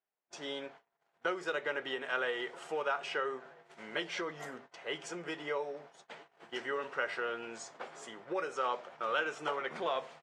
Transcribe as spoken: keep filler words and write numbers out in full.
Those that are going to be in L A for that show, make sure you take some videos, give your impressions, see what is up, and let us know in the club